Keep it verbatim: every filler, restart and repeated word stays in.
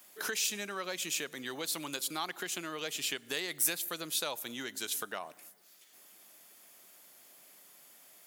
Christian in a relationship and you're with someone that's not a Christian in a relationship, they exist for themselves and you exist for God.